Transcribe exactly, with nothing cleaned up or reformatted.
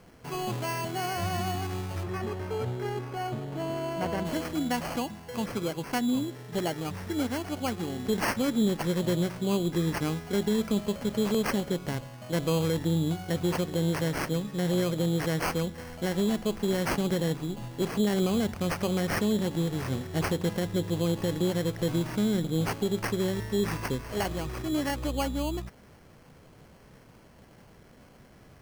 Madame Delphine Basson, conseillère aux familles de l'Alliance funéraire du Royaume. Il soit d'une durée de neuf mois ou deux ans, le deuil comporte toujours cinq étapes. D'abord le déni, la désorganisation, la réorganisation, la réappropriation de la vie et finalement la transformation et la guérison. À cette étape, nous pouvons établir avec le défunt un lien spirituel positif. L'Alliance funéraire du Royaume